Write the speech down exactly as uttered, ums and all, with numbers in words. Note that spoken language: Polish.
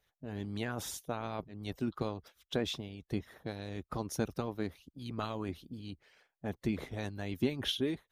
miasta, nie tylko wcześniej tych koncertowych i małych, i tych największych,